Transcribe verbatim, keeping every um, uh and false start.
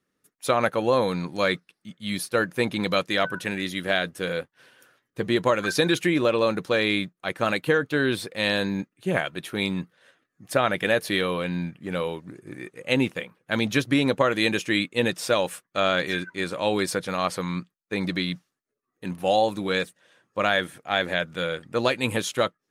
Sonic alone, like you start thinking about the opportunities you've had to to be a part of this industry, let alone to play iconic characters. And yeah, between Sonic and Ezio and, you know, anything. I mean, just being a part of the industry in itself uh, is is always such an awesome thing to be involved with. But I've I've had the the lightning has struck